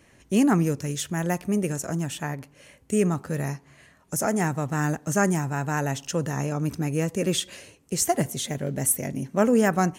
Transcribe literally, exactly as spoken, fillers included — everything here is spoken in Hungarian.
Én, amióta ismerlek, mindig az anyaság témaköre, az anyává, vál, az anyává válás csodája, amit megéltél, és, és szeretsz is erről beszélni. Valójában